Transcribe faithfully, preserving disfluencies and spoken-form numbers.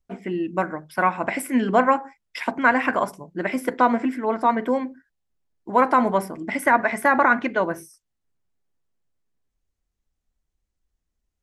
في ال- بره بصراحه بحس ان اللي بره مش حاطين عليها حاجه اصلا، لا بحس بطعم فلفل ولا طعم توم ولا طعم بصل، بحس بحسها عباره عن كبده وبس.